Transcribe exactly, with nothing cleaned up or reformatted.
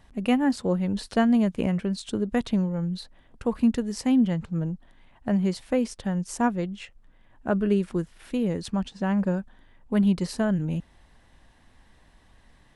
Again I saw him standing at the entrance to the betting rooms, talking to the same gentleman, and his face turned savage, I believe with fear as much as anger, when he discerned me.